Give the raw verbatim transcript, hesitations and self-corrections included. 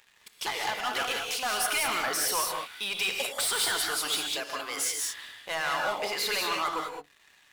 Även om det äcklar och skrämmer så är det också känslor som kittlar på något vis. Ja, och så länge man har